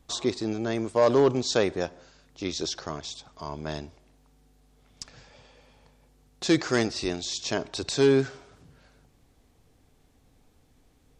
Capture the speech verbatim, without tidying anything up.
ask it in the name of our Lord and Saviour, Jesus Christ. Amen. Second Corinthians chapter two,